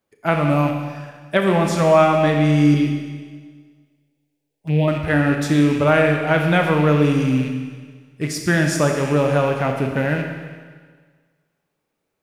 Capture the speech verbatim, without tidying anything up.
I don't know. Every once in a while, maybe one parent or two, but I, I've never really experienced like a real helicopter parent.